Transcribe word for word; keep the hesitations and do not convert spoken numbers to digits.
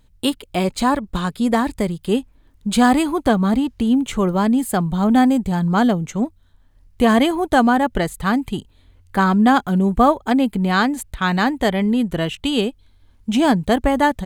એક H R ભાગીદાર તરીકે, જ્યારે હું તમારી ટીમ છોડવાની સંભાવનાને ધ્યાનમાં લઉં છું, ત્યારે હું તમારા પ્રસ્થાનથી કામના અનુભવ અને જ્ઞાન સ્થાનાંતરણની દૃષ્ટિએ જે અંતર પેદા